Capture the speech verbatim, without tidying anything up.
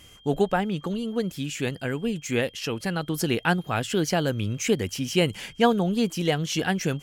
我国白米供应问题悬而未决，首相纳杜兹里安华设下了明确的期限，要农业及粮食安全